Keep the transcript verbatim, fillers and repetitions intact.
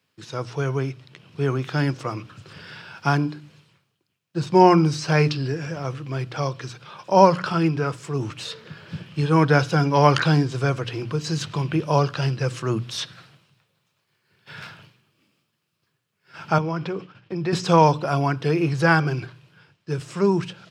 of where we where we came from. And this morning's title of my talk is All Kind of Fruits. You know that song, all kinds of everything, but this is going to be all kind of fruits. I want to, in this talk, I want to examine the fruit